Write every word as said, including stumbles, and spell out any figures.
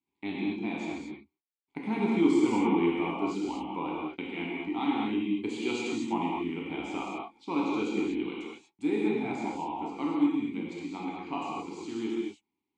and in passing. I kind of feel similarly about this one, but again, with the irony, it's just too funny for you to pass up. So let's just get into it. David Hasselhoff is utterly convinced he's on the cusp of a serious